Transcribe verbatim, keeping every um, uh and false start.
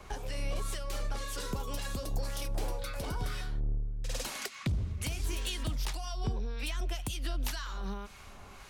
А ты весело танцуй под музыку хип-хоп. Дети идут в школу, пьянка идет в зал.